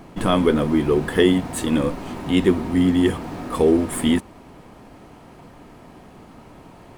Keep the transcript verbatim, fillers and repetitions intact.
Time when we relocate, you know, eat really cold fish.